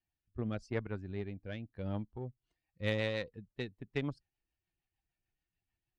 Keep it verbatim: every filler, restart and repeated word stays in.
diplomacia brasileira entrar em campo. É, te, te, temos